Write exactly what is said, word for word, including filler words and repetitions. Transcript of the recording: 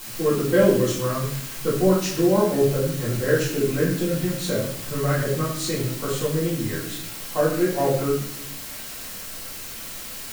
where the bell was rung, the porch door opened, and there stood Linton himself, whom I had not seen for so many years, hardly altered